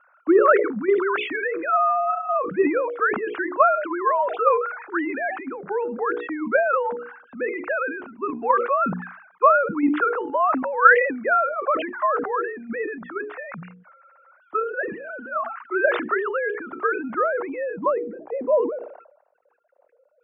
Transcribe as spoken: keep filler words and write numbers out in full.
We like we were shooting a video for history class. We were also reenacting a World War Two battle to make it kind of just a little more fun. But we took a lawnmower and got a bunch of cardboard and made it into a tank. So yeah, no, it was actually pretty hilarious because the person driving it like the people.